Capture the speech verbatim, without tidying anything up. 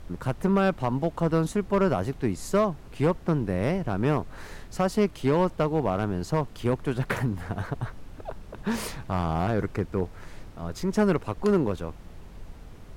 같은 말 반복하던 술버릇 아직도 있어? 귀엽던데? 라며 사실 귀여웠다고 말하면서 기억 조작한다. 아, 이렇게 또 어, 칭찬으로 바꾸는 거죠.